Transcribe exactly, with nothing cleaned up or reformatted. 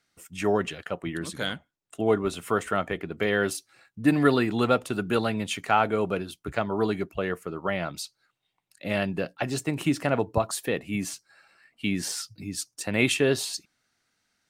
Georgia a couple years okay. ago. Floyd was a first-round pick of the Bears. Didn't really live up to the billing in Chicago, but has become a really good player for the Rams. And uh, I just think he's kind of a Bucs fit. He's he's he's tenacious.